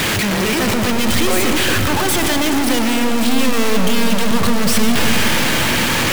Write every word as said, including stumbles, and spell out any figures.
Vous êtes accompagnatrice. Pourquoi cette année vous avez envie euh, de, de recommencer ?